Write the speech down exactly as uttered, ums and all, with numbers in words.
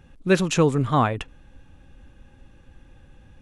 Little children hide.